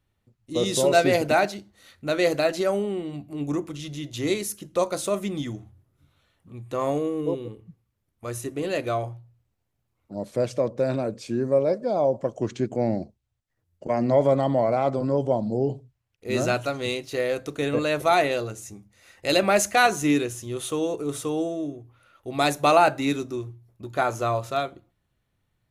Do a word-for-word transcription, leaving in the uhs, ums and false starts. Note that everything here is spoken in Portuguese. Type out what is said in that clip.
Isso, Pessoal na se. verdade, na verdade é um, um grupo de D Js que toca só vinil. Então, vai ser bem legal. Uma festa alternativa legal para curtir com, com a nova namorada, o novo amor, né? Exatamente, é, eu tô querendo levar ela, assim. Ela é mais caseira, assim. Eu sou, eu sou o, o mais baladeiro do, do casal, sabe?